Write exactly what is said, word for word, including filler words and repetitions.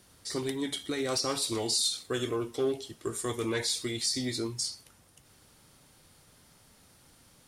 He continued to play as Arsenal's regular goalkeeper for the next three seasons.